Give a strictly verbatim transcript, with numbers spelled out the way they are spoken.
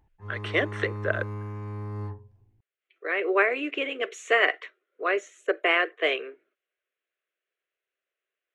I can't think that. Right? Why are you getting upset? Why is this a bad thing?